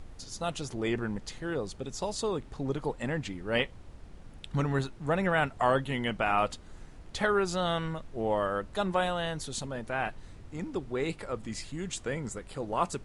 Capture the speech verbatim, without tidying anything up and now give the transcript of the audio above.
So it's not just labor and materials, but it's also like political energy, right? When we're running around arguing about terrorism or gun violence or something like that, in the wake of these huge things that kill lots of